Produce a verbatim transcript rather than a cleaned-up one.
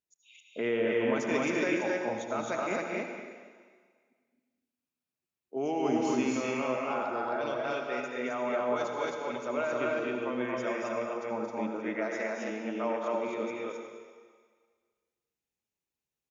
Eh, ¿Cómo es que dijiste? ¿Constanza qué? Uy, sí, sí, no, no, la nota desde ahora, pues, pues, pues, ahora yo estoy familiarizado con los puntos de gracia así en Estados Unidos.